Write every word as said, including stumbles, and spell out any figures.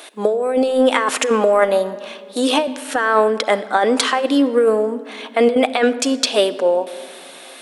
Morning after morning, he had found an untidy room and an empty table.